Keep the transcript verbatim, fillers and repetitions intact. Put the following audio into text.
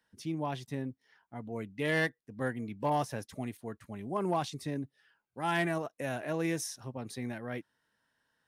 Team Washington. Our boy Derek, the Burgundy Boss, has twenty-four twenty-one Washington. Ryan El- uh, Elias, hope I'm saying that right,